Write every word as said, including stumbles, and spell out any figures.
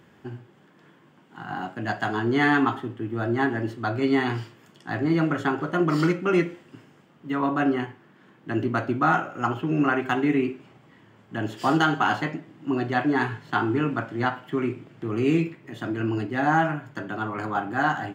uh, kedatangannya, maksud tujuannya dan sebagainya. Akhirnya yang bersangkutan berbelit-belit jawabannya dan tiba-tiba langsung melarikan diri dan spontan Pak Asep mengejarnya sambil berteriak culik, culik sambil mengejar terdengar oleh warga.